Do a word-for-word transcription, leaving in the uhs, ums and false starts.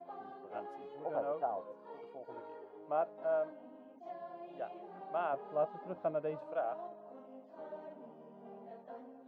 We gaan het zien. We gaan betaald. Voor de volgende keer. Maar, um, ja. maar laten we teruggaan naar deze vraag.